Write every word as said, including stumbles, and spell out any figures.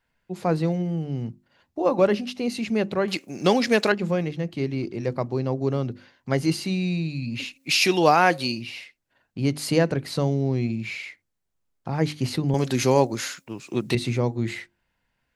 Vou fazer um pô, agora a gente tem esses Metroid não os Metroidvanias, né, que ele ele acabou inaugurando, mas esses estilo Hades e etcétera, que são os ah, esqueci o nome dos jogos, dos desses jogos